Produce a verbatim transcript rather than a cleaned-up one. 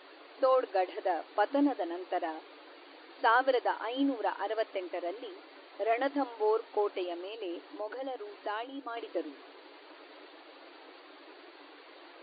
ಚಿತ್ತೋಡ್ಗಢದ ಪತನದ ನಂತರ ಸಾವಿರದ ಐನೂರ ಅರವತ್ತೆಂಟರಲ್ಲಿ ರಣಥಂಬೋರ್ ಕೋಟೆಯ ಮೇಲೆ ಮೊಘಲರು ದಾಳಿ ಮಾಡಿದರು.